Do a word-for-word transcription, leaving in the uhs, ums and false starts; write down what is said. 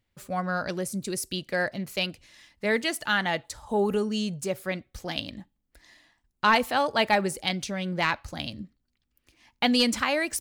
performer or listen to a speaker and think they're just on a totally different plane. I felt like I was entering that plane. And the entire experience